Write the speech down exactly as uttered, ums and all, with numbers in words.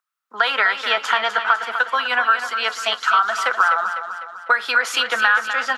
Later, he attended the Pontifical University of Saint Thomas at Rome, where he received a master's in